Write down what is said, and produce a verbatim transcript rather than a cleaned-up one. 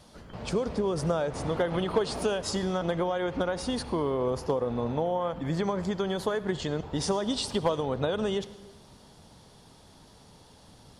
Черт его знает. Ну, как бы не хочется сильно наговаривать на российскую сторону, но, видимо, какие-то у нее свои причины. Если логически подумать, наверное, есть...